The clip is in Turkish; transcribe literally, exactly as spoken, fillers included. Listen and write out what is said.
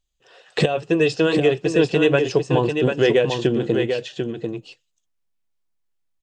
Kıyafetini değiştirmen gerekmesi mekaniği bence çok mantıklı ve gerçekçi bir mekanik.